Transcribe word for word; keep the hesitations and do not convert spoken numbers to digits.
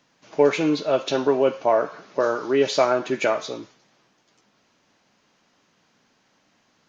Portions of Timberwood Park were reassigned to Johnson.